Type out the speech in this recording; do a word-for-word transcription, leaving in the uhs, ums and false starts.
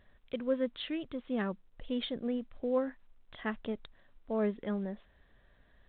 It was a treat to see how patiently poor Tacket bore his illness.